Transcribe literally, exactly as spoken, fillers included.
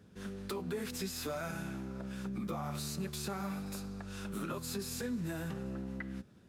Tobě chci své básně psát, v noci si mě